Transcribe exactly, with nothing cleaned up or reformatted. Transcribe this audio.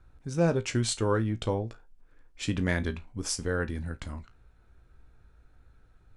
"Is that a true story you told?" she demanded with severity in her tone.